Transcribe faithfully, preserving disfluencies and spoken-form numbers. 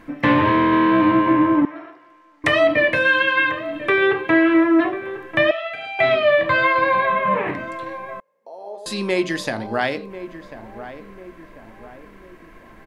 All C major sounding, right?